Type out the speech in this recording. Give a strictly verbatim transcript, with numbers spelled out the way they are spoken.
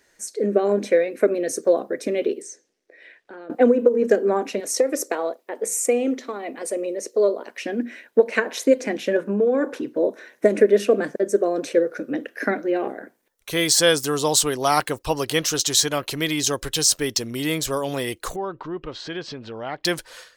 in volunteering for municipal opportunities. Um, and we believe that launching a service ballot at the same time as a municipal election will catch the attention of more people than traditional methods of volunteer recruitment currently are. Kay says there is also a lack of public interest to sit on committees or participate in meetings where only a core group of citizens are active.